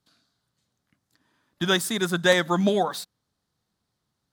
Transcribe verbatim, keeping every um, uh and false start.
Do they see it as a day of remorse?